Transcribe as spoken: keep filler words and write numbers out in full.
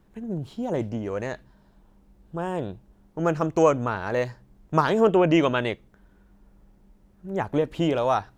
แม่งมึงเหี้ยอะไรดีวะเนี่ยแม่งมันทำตัวหมาเลยหมาที่ทำตัวดีกว่ามันอีกอยากเรียกพี่แล้วว่ะ